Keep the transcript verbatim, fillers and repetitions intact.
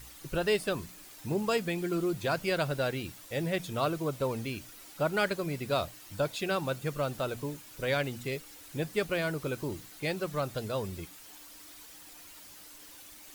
ఈ ప్రదేశం ముంబై బెంగళూరు జాతీయ రహదారి ఎన్హెచ్ నాలుగు వద్ద ఉండి కర్ణాటక మీదుగా దక్షిణ మధ్య ప్రాంతాలకు ప్రయాణించే నిత్య ప్రయాణికులకు కేంద్ర ప్రాంతంగా ఉంది.